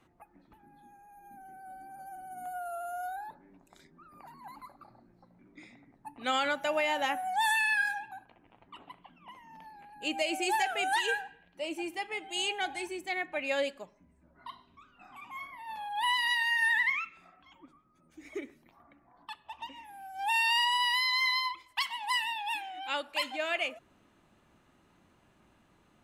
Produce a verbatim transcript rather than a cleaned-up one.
No, no te voy a dar. ¿Y te hiciste pipí? ¿Te hiciste pipí? No te hiciste en el periódico. Aunque llores.